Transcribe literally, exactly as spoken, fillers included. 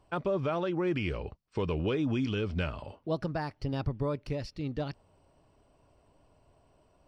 Napa Valley Radio, for the way we live now. Welcome back to Napa Broadcasting.